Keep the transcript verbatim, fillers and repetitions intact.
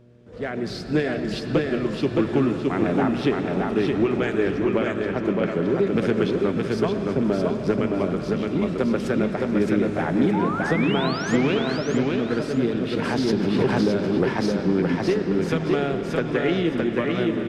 يعني السنان تبدل السبل كل معناها العمشي والبنات والبنات حتى البكالوريا ما ثماش انفصال ثم زمن مدرسة زمن تم السنة تحضيرية تعميل ثم زواج مدرسية باش يحسن ويحسن ويحسن ثم تدعيم تدعيم